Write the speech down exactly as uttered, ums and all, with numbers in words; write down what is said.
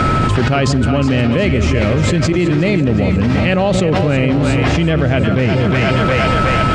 for Tyson's one-man Vegas show, since he didn't name the woman, and also claims she never had the baby.